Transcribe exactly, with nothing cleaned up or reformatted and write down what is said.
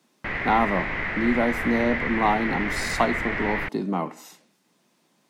Naddo, ni ddaeth neb ymlaen am saith o'r gloch dydd Mawrth.